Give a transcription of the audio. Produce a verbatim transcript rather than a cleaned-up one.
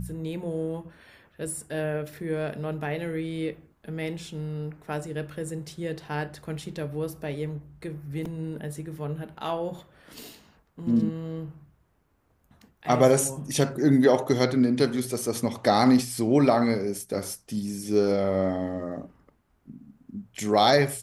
Nemo, das äh, für Non-Binary Menschen quasi repräsentiert hat. Conchita Wurst bei ihrem Gewinn, als sie gewonnen hat, auch. Mhm. Aber das, Also, ich habe irgendwie auch gehört in Interviews, dass das noch gar nicht so lange ist, dass diese Drive